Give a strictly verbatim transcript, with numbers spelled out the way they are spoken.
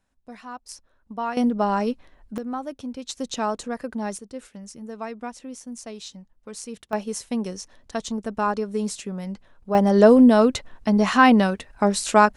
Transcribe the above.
Perhaps, by and by, the mother can teach the child to recognize the difference in the vibratory sensation perceived by his fingers touching the body of the instrument when a low note and a high note are struck